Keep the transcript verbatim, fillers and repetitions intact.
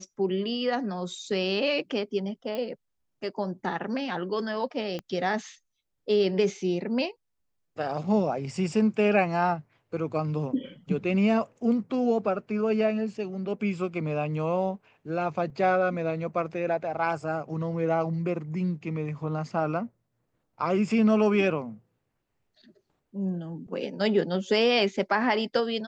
pulidas, no sé, qué tienes que, que contarme, algo nuevo que quieras eh, decirme. Ajo, ahí sí se enteran, ah, pero cuando yo tenía un tubo partido allá en el segundo piso que me dañó la fachada, me dañó parte de la terraza, una humedad, un verdín que me dejó en la sala, ahí sí no lo vieron. No, bueno, yo no sé, ese pajarito vino